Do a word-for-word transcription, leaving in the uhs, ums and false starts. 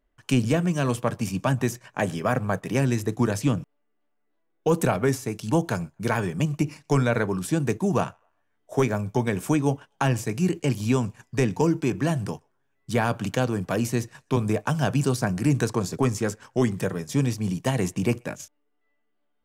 que llamen a los participantes a llevar materiales de curación. Otra vez se equivocan gravemente con la Revolución de Cuba. Juegan con el fuego al seguir el guión del golpe blando, ya aplicado en países donde han habido sangrientas consecuencias o intervenciones militares directas.